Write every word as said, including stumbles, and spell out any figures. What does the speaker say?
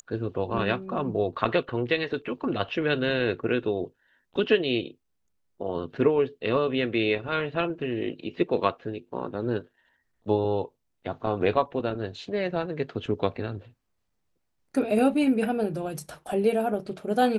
그래서 너가 약간 음, 뭐 가격 경쟁에서 조금 낮추면은 그래도 꾸준히 어 들어올 에어비앤비 할 사람들 있을 것 같으니까 나는 뭐 약간 외곽보다는 시내에서 하는 게 더 좋을 것 같긴 한데. 그럼 에어비앤비 하면은 너가 이제 다 관리를 하러 또 돌아다니는